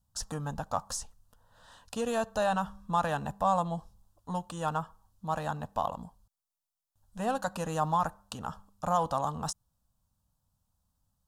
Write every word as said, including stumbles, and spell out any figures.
kaksikymmentäkaksi. Kirjoittajana Marianne Palmu, lukijana Marianne Palmu. Velkakirjamarkkina Rautalangasta.